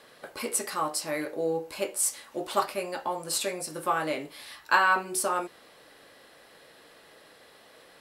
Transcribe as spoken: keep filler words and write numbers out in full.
pizzicato or pizz or plucking on the strings of the violin. Um, so I'm